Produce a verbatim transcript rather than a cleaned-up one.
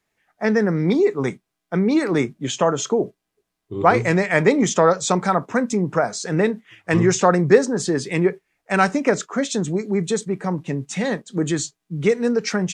And then immediately, immediately you start a school, mm-hmm. right? And then, and then you start some kind of printing press, and then, and mm-hmm. you're starting businesses. And you, and I think as Christians, we, we've just become content with just getting in the trenches